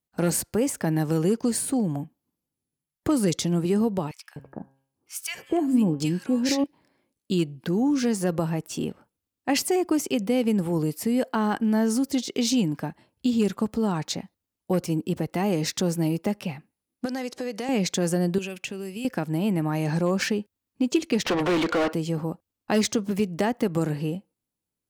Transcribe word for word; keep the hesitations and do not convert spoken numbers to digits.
Розписка на велику суму, позичену в його батька. Стягнув він ті гроші і дуже забагатів. Аж це якось іде він вулицею, а назустріч жінка і гірко плаче. От він і питає, що з нею таке. Вона відповідає, що занедужав чоловіка, в неї немає грошей, не тільки щоб вилікувати його, а й щоб віддати борги.